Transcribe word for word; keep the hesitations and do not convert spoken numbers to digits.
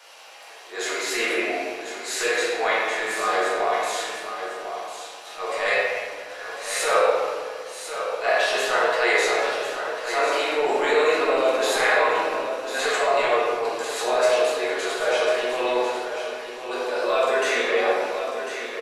is receiving six point two five watts. Okay? So, so that's just trying to tell you something. Some people really love the sound. This is what, you know, with the celestial speakers, especially people that love their tube amp.